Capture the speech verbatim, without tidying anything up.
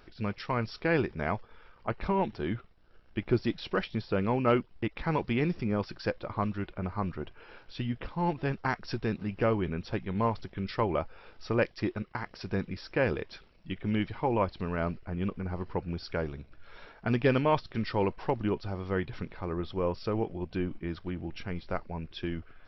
and I try and scale it now, I can't do, because the expression is saying, oh no, it cannot be anything else except one hundred and one hundred. So you can't then accidentally go in and take your master controller, select it and accidentally scale it. You can move your whole item around and you're not going to have a problem with scaling. And again, a master controller probably ought to have a very different colour as well, so what we'll do is we will change that one to